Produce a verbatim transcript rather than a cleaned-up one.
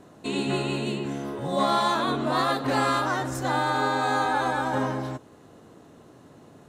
Wamagata